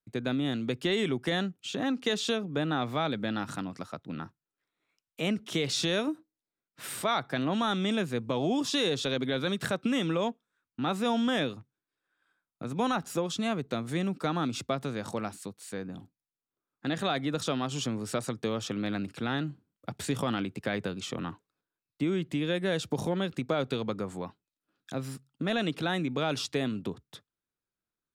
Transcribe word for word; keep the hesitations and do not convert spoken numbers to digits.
תדמיין, בכאילו, כן? שאין קשר בין אהבה לבין ההכנות לחתונה. אין קשר? פאק, אני לא מאמין לזה. ברור שיש, הרי בגלל זה מתחתנים, לא? מה זה אומר? אז בואו נעצור שנייה ותבינו כמה המשפט הזה יכול לעשות סדר. אני הולך להגיד עכשיו משהו שמבוסס על תיאוריה של מלאני קליין, הפסיכואנליטיקאית הראשונה. תהיו איתי רגע, יש פה חומר טיפה יותר בגבוה. אז מלאני קליין דיברה על שתי עמדות.